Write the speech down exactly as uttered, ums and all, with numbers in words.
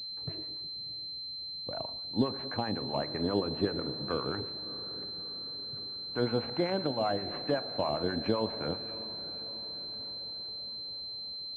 Well, looks kind of like an illegitimate birth. There's a scandalized stepfather, Joseph.